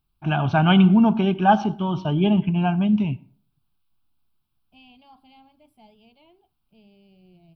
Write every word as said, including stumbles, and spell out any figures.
O sea, ¿no hay ninguno que dé clase? ¿Todos adhieren generalmente? Eh, no, generalmente se adhieren. eh,